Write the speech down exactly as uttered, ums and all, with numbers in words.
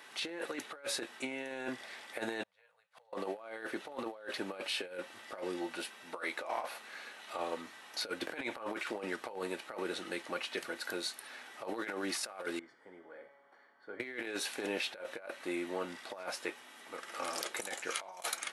gently press it in, and then gently pull on the wire. If you pull on the wire too much, uh, probably will just break off. Um, so depending upon which one you're pulling, it probably doesn't make much difference, because uh, we're going to resolder these anyway. So here it is finished. I've got the one plastic uh, connector off.